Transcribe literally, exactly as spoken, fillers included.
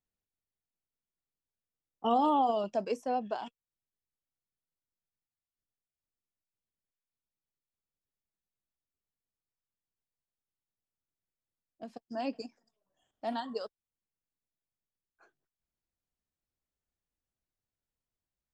اه، طب ايه السبب بقى؟ فهماكي. انا عندي قط.